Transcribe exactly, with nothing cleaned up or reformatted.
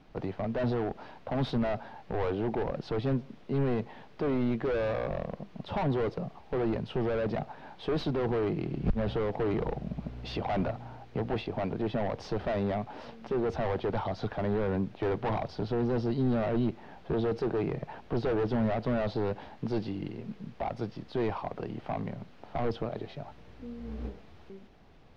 的地方。但是我同时呢，我如果首先，因为对于一个创作者或者演出者来讲，随时都会应该说会有喜欢的，有不喜欢的，就像我吃饭一样，这个菜我觉得好吃，可能也有人觉得不好吃，所以这是因人而异。所以说这个也不是特别重要，重要是自己把自己最好的一方面发挥出来就行了。嗯。